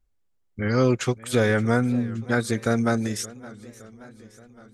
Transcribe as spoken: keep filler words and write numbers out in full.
Ya, çok güzel ya. Ben gerçekten ben de istedim.